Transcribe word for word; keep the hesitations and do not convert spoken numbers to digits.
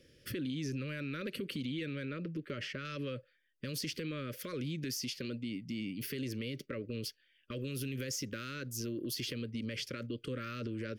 feliz, não é nada que eu queria, não é nada do que eu achava. É um sistema falido, esse sistema de, de infelizmente, para alguns, algumas universidades, o, o sistema de mestrado, doutorado já